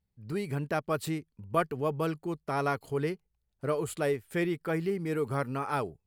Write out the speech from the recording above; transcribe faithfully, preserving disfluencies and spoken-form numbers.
दुई घन्टापछि बटवब्बलको ताला खोले र उसलाई फेरि कहिल्यै मेरो घर नआऊ।